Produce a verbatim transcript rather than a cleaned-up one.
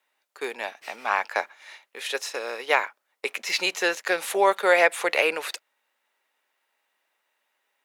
kunnen en maken. Dus dat, uh, ja, ik, het is niet dat ik een voorkeur heb voor het een of het